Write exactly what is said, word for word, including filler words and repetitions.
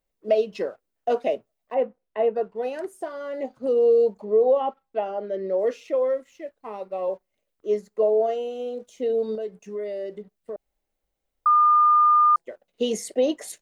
major. Okay. I have, I have a grandson who grew up on the North Shore of Chicago, is going to Madrid for. He speaks